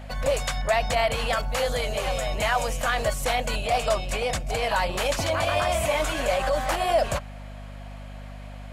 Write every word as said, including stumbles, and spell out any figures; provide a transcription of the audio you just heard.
Pick, Rack Daddy, I'm feeling it. Now it's time to San Diego dip. Did I mention it? San Diego dip.